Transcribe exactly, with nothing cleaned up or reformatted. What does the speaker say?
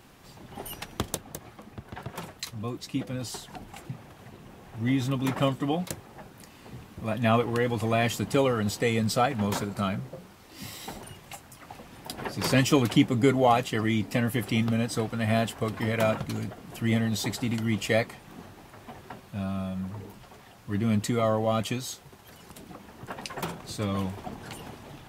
Boat's keeping us reasonably comfortable. But now that we're able to lash the tiller and stay inside most of the time. It's essential to keep a good watch every ten or fifteen minutes. Open the hatch, poke your head out, do a three hundred sixty degree check. Um, we're doing two hour watches. So